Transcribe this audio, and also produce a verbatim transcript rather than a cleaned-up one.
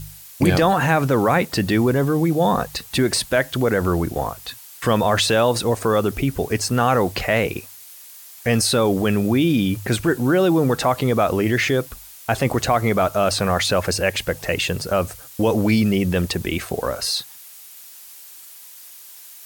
We yep. don't have the right to do whatever we want, to expect whatever we want from ourselves or for other people. It's not okay. And so when we, because really when we're talking about leadership, I think we're talking about us and our selfish expectations of what we need them to be for us.